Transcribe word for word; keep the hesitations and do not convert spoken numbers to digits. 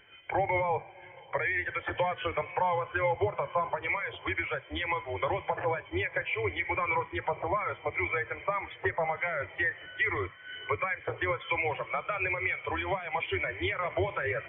Пробовал проверить эту ситуацию там с правого, с левого борта, сам понимаешь, выбежать не могу. Народ посылать не хочу, никуда народ не посылаю, смотрю за этим сам, все помогают, все ассистируют, пытаемся сделать, что можем. На данный момент рулевая машина не работает.